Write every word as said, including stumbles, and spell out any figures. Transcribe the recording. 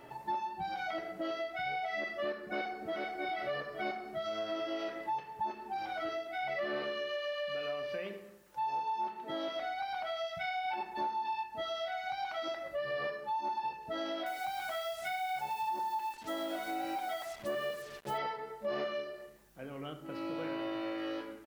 Alors là, pastourelle.